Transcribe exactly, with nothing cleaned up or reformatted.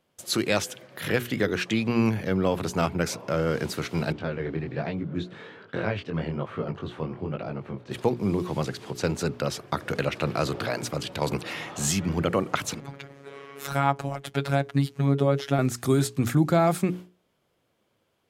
Zuerst kräftiger gestiegen, im Laufe des Nachmittags äh, inzwischen ein Teil der Gewinne wieder eingebüßt, reicht immerhin noch für einen Plus von hunderteinundfünfzig Punkten, null Komma sechs Prozent sind das aktueller Stand, also dreiundzwanzigtausendsiebenhundertachtzehn Punkte. Fraport betreibt nicht nur Deutschlands größten Flughafen,